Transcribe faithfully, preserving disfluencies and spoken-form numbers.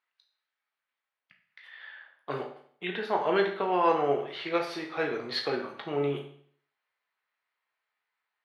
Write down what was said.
あの、ゆうていさん、アメリカはあの、東海岸、西海岸ともに